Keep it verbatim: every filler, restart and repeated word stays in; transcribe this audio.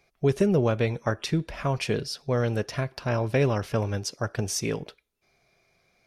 Within the webbing are two pouches wherein the tactile velar filaments are concealed.